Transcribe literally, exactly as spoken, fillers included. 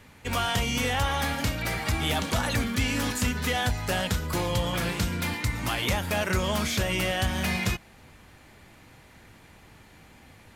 Моя, я полюбил тебя такой, моя хорошая.